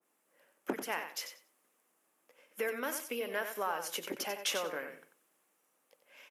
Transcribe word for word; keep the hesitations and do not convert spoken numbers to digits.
Protect. There must be enough laws to protect children.